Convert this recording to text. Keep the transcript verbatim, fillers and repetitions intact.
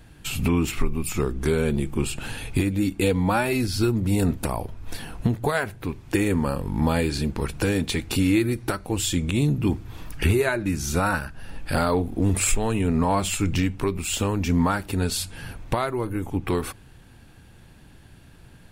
dos produtos orgânicos, ele é mais ambiental. Um quarto tema mais importante é que ele está conseguindo realizar uh, um sonho nosso de produção de máquinas para o agricultor.